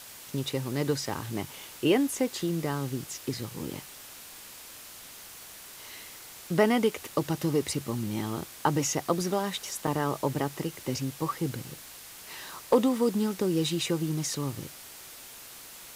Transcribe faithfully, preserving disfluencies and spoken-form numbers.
Ničeho nedosáhne, jen se čím dál víc izoluje. Benedikt opatovi připomněl, aby se obzvlášť staral o bratry, kteří pochybili. Odůvodnil to Ježíšovými slovy.